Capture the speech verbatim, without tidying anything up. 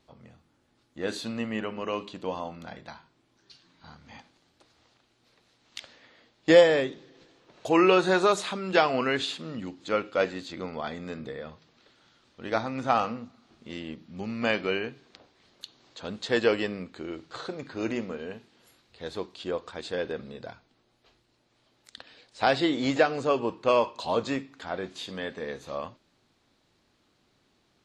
예수님 이름으로 기도하옵나이다. 아멘. 예, 골로새서 삼 장 오늘 십육 절까지 지금 와 있는데요. 우리가 항상 이 문맥을, 전체적인 그 큰 그림을 계속 기억하셔야 됩니다. 사실 이 장서부터 거짓 가르침에 대해서